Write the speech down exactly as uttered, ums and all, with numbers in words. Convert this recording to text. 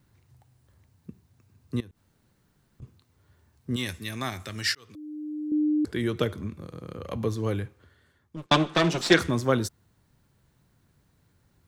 Нет. Нет, не она, там еще одна. Ты ее так э, обозвали. Там, там же всех назвали.